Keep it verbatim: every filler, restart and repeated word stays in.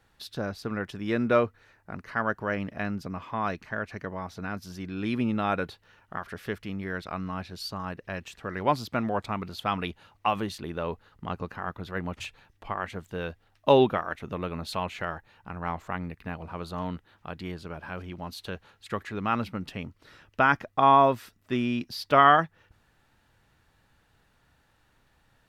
uh, similar to the Indo. And Carrick Rain ends on a high. Caretaker Boston Anstey leaving United after fifteen years on United's side edge thoroughly. He wants to spend more time with his family. Obviously, though, Michael Carrick was very much part of the old guard with Ole Gunnar Solskjaer, and Ralph Rangnick now will have his own ideas about how he wants to structure the management team. Back of the Star,